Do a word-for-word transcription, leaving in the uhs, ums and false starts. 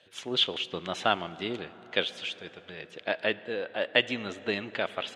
Слышал, что на самом деле, кажется, что это, блядь, один из ДНК «Форсажа».